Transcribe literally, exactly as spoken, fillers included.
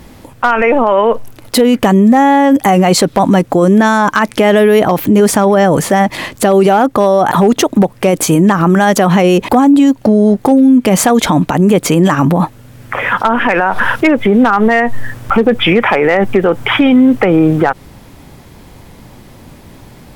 啊，你好。最近咧，誒藝術博物館啦 ，Art Gallery of New South Wales 咧，就有一個好矚目嘅展覽啦，就係關於故宮嘅收藏品嘅展覽喎。啊，係啦，呢個展覽咧，佢個主題咧叫做天地人。